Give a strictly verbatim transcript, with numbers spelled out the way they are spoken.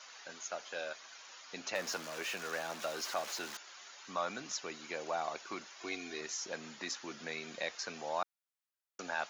and such a intense emotion around those types of moments where you go, wow, I could win this and this would mean X and Y. It doesn't happen